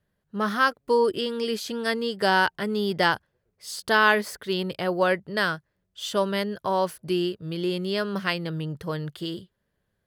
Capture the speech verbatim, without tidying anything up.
ꯃꯍꯥꯛꯄꯨ ꯏꯪ ꯂꯤꯁꯤꯡ ꯑꯅꯤꯒ ꯑꯅꯤꯗ star screen ꯑꯦꯋꯥꯔꯗꯅ showman of the millennium ꯍꯥꯢꯅ ꯃꯤꯡꯊꯣꯟꯈꯤ꯫